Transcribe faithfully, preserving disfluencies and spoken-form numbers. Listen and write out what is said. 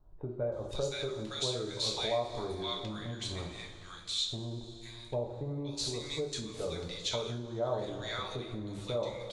that oppressor and slave are cooperators in ignorance, and while seeming to afflict each other, are in reality afflicting themselves.